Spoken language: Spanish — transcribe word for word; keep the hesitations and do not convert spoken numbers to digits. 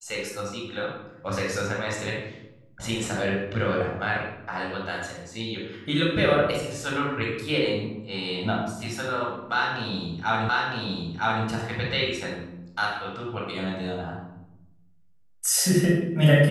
sexto ciclo o sexto semestre sin saber programar algo tan sencillo. Y lo peor es que solo requieren, eh, no, si solo van y abren, van y abren ChatGPT y dicen, hazlo tú porque yo no entiendo nada. Sí, mira